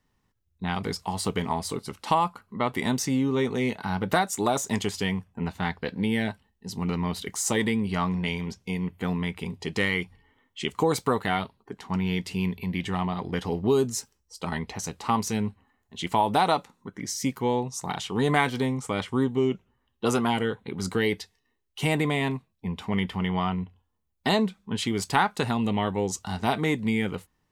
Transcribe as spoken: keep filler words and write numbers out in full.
Now, there's also been all sorts of talk about the M C U lately, uh, but that's less interesting than the fact that Nia is one of the most exciting young names in filmmaking today. She, of course, broke out with the twenty eighteen indie drama Little Woods, starring Tessa Thompson, and she followed that up with the sequel slash reimagining slash reboot. Doesn't matter, it was great. Candyman in twenty twenty-one. And when she was tapped to helm the Marvels, uh, that made Nia the